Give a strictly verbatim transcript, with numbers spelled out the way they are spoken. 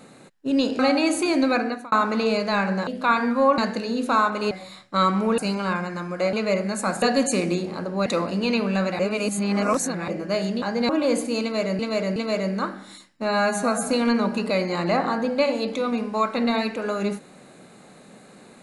ഇനി Solanaceae എന്ന് പറയുന്ന ഫാമിലി ഏതാണെന്ന് ഈ കൺവോൾനത്തിൽ ഈ ഫാമിലി മൂലസസ്യങ്ങളാണ് നമ്മുടെ വരുന്ന സസ്യക ചെടി അതുപോലെ ഇങ്ങനെയുള്ളവരാണ് വരുന്നത്. ഇനി അതിന് Solanaceae വരുന്ന വരുന്ന വരുന്ന സസ്യങ്ങൾ നോക്കിക്കഴിഞ്ഞാൽ അതിന്റെ ഏറ്റവും ഇമ്പോർട്ടന്റ് ആയിട്ടുള്ള ഒരു